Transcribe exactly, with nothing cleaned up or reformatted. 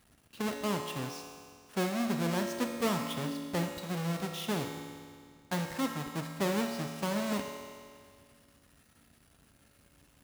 Cure arches, formed of elastic branches bent to the needed shape, and covered with folds of fine